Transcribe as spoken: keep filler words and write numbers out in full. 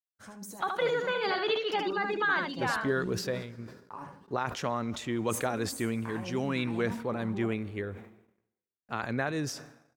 Ho preso te nella verifica di matematica. The Spirit was saying, latch on to what God is doing here. Join with what I'm doing here. Uh, and that is